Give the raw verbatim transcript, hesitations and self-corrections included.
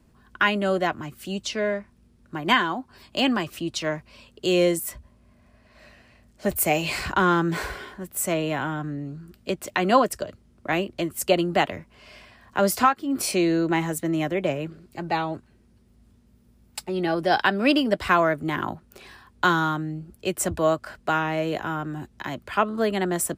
I know that my future, my now and my future is, let's say, um, let's say, um, it's, I know it's good, right? And it's getting better. I was talking to my husband the other day about, you know, the, I'm reading The Power of Now. Um, it's a book by, um, I'm probably going to mess up